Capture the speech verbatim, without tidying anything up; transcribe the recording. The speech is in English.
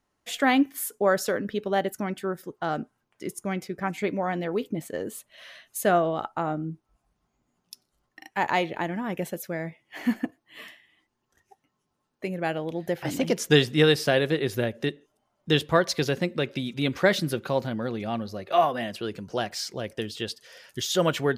strengths, or certain people that it's going to ref- um, it's going to concentrate more on their weaknesses. So um, I, I I don't know. I guess that's where thinking about it a little differently. I think it's there's the other side of it is that th- there's parts, because I think like the the impressions of Call Time early on was like, oh man, it's really complex. Like there's just there's so much word